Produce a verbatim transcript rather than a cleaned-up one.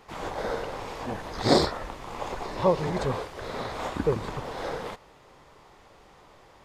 好的一种动作。